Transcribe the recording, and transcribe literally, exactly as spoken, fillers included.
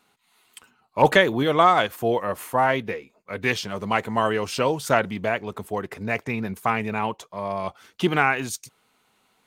Okay, we are live for a Friday edition of the Mike and Mario Show. Excited to be back. Looking forward to connecting and finding out. Uh, keep an eye. Just